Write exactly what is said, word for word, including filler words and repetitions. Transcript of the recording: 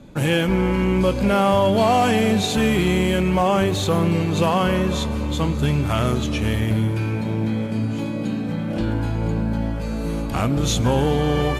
Him, but now I see in my son's eyes something has changed, and the smoke